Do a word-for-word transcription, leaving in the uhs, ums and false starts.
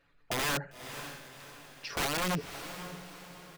are trying